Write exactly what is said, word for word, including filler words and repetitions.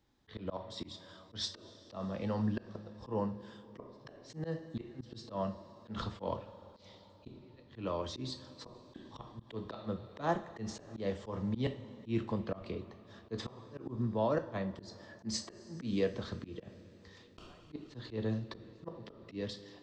regulasies oor stilstamme en om liggende grond plaas duisende lewensbestaan in gevaar. Hierdie regulasies sal toegang tot damme beperk tensy jy formeel huurkontrak het. Dit verander openbare ruimtes in stilbeheerde gebiede. Besighede, toerismeoperateurs